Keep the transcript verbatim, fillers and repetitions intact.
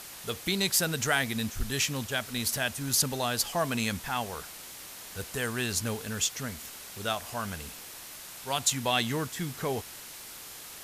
The phoenix and the dragon in traditional Japanese tattoos symbolize harmony and power, that there is no inner strength without harmony. Brought to you by your two co